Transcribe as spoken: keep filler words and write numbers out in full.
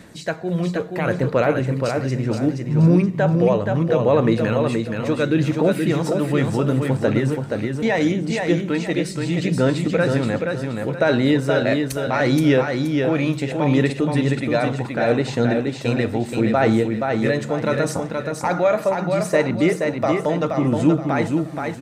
Destacou muita, cara, a temporada, a temporada ele jogou muita bola, muita bola mesmo, bola mesmo. Jogadores de confiança do Vojvoda no Fortaleza, Fortaleza. E aí despertou interesse de gigantes do Brasil, né? Fortaleza, Bahia, Corinthians, Palmeiras, todos eles brigaram por Caio Alexandre. Quem levou foi Bahia. Grande contratação. Agora falando de Série B, Papão da Curuzu,